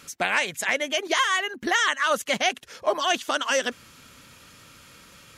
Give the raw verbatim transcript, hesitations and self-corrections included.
bereits einen genialen Plan ausgeheckt, um euch von eurem